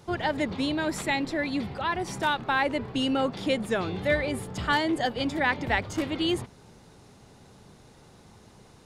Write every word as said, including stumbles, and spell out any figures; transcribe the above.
Out of the B M O Center, you've got to stop by the B M O Kids Zone. There is tons of interactive activities.